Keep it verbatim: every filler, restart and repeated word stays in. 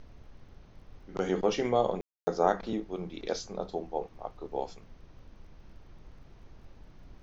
Über Hiroshima und Nagasaki wurden die ersten Atombomben abgeworfen.